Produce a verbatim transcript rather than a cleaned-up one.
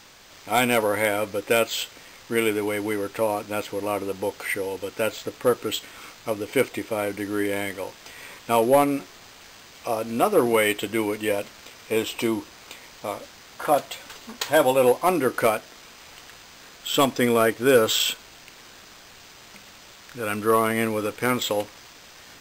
I never have, but that's really the way we were taught, and that's what a lot of the books show. But that's the purpose of the fifty-five degree angle. Now, one another way to do it yet is to uh, cut, have a little undercut, something like this that I'm drawing in with a pencil.